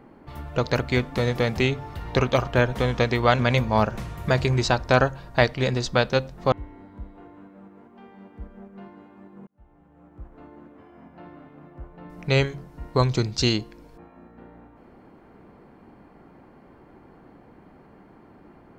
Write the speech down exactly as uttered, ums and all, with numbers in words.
Doctor Cute twenty twenty, Truth Order twenty twenty-one, many more, making this actor highly anticipated for name Wong Jun-ji.